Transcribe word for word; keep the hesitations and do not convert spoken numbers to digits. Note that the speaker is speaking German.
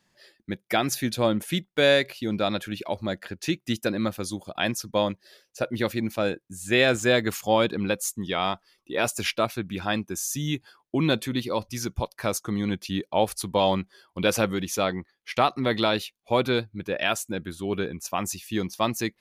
mit ganz viel tollem Feedback, hier und da natürlich auch mal Kritik, die ich dann immer versuche einzubauen. Es hat mich auf jeden Fall sehr, sehr gefreut im letzten Jahr, die erste Staffel Behind the Sea und natürlich auch diese Podcast-Community aufzubauen. Und deshalb würde ich sagen, starten wir gleich heute mit der ersten Episode in zwanzig vierundzwanzig.